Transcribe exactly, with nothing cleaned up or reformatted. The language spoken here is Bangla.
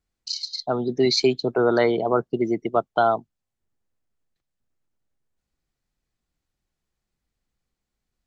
আমি যদি ওই সেই ছোটবেলায় আবার ফিরে যেতে পারতাম।